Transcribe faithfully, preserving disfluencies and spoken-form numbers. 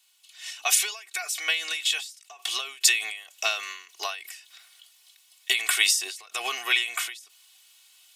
I feel like that's mainly just uploading, um, like, increases. Like, that wouldn't really increase the